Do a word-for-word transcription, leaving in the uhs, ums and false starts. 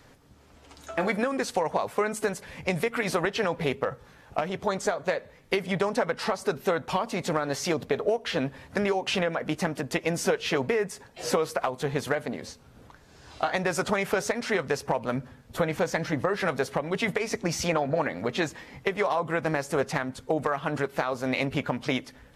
And we've known this for a while. For instance, in Vickery's original paper, uh, he points out that if you don't have a trusted third party to run a sealed bid auction, then the auctioneer might be tempted to insert shield bids so as to alter his revenues. Uh, and there's a twenty-first century of this problem, twenty-first century version of this problem, which you've basically seen all morning, which is if your algorithm has to attempt over one hundred thousand N P-complete